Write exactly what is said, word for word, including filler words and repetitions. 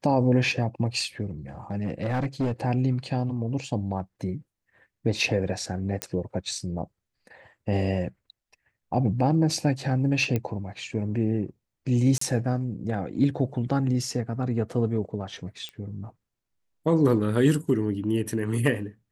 daha böyle şey yapmak istiyorum ya. Hani eğer ki yeterli imkanım olursa maddi ve çevresel network açısından. Ee, Abi ben mesela kendime şey kurmak istiyorum. Bir liseden ya ilkokuldan liseye kadar yatılı bir okul açmak istiyorum ben. Allah Allah, hayır kurumu gibi niyetine mi yani?